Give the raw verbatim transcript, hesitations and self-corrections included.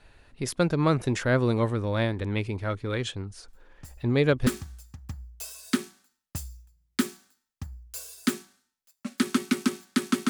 He spent a month in traveling over the land and making calculations, and made up his